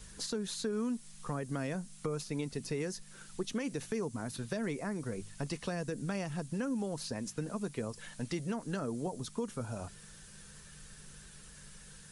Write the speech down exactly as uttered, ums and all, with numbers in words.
"So soon?" cried Maya, bursting into tears, which made the field mouse very angry and declared that Maya had no more sense than other girls and did not know what was good for her.